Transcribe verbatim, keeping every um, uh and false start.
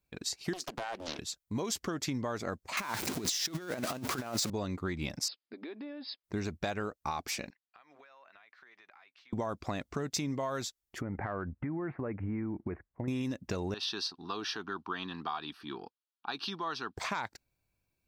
Here's the bad news. Most protein bars are packed with sugar and unpronounceable ingredients. The good news? There's a better option. I'm Will, and I created I Q Bar Plant Protein Bars to empower doers like you with clean, delicious, low-sugar brain and body fuel. I Q Bars are packed